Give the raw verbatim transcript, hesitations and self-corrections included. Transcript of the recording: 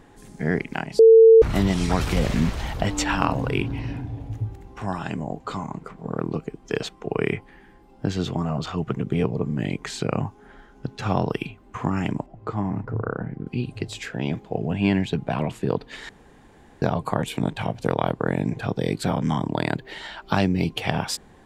Very nice. And then we're getting a Tali Primal Conqueror. Look at this, boy. This is one I was hoping to be able to make. So, the Tali Primal Conqueror. He gets trampled. When he enters the battlefield, exile cards from the top of their library until they exile non-land. I may cast